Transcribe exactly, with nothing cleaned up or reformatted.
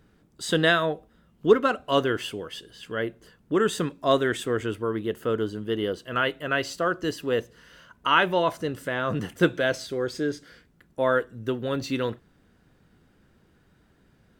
So now, what about other sources, right? What are some other sources where we get photos and videos? And I and I start this with, I've often found that the best sources are the ones you don't